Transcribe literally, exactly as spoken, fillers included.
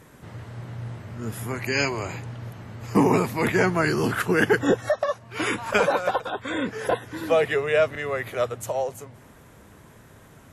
Where the fuck am I? Where the fuck am I, you little queer? Fuck it, we have me waking up. That's all.